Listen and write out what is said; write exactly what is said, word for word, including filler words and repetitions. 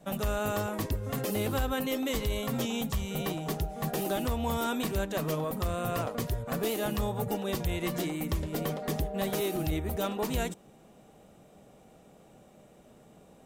ne baba n'emmere nnyingi nga n'omwami lwatabawaka abeera n'obugumu emmere gyeri naye ero n'ebigambo bya